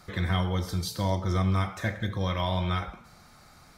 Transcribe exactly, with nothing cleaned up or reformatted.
and how it was installed, because I'm not technical at all. I'm not